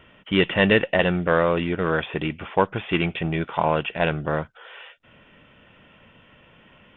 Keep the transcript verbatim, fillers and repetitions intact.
He attended Edinburgh University before proceeding to New College, Edinburgh.